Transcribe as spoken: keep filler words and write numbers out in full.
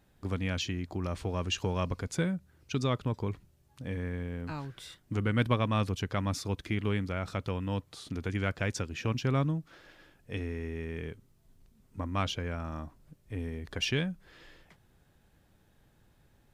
גווניה שהיא כולה אפורה ושחורה בקצה, פשוט זרקנו הכל. אאוץ'. ובאמת ברמה הזאת שכמה עשרות קילואים, זה היה אחת העונות, לדעתי זה היה הקיץ הראשון שלנו, ממש היה קשה.